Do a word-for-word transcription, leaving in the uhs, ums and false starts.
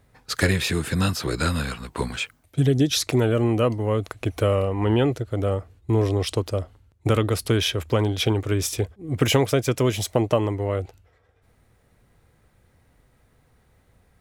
Скорее всего, финансовая, да, наверное, помощь? Периодически, наверное, да, бывают какие-то моменты, когда нужно что-то дорогостоящее в плане лечения провести. Причем, кстати, это очень спонтанно бывает.